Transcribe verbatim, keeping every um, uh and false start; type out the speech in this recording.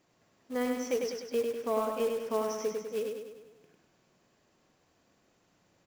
nine six eight four eight four six eight.